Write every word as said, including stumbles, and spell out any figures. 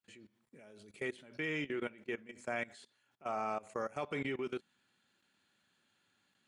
As, you, as the case may be, you're going to give me thanks uh, for helping you with this.